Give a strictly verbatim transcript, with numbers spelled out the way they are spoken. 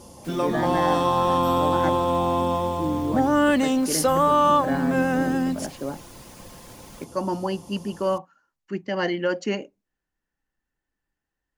Morning song. Es como muy típico, fuiste a Bariloche.